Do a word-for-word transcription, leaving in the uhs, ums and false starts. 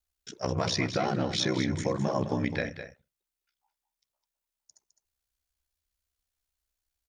El va citar en el seu informe al comitè.